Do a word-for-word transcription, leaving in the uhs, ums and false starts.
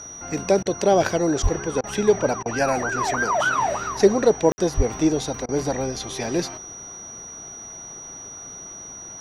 En tanto, trabajaron los cuerpos de auxilio para apoyar a los lesionados. Según reportes vertidos a través de redes sociales,